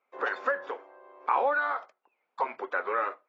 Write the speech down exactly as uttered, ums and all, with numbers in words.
Perfecto. Ahora, computadora,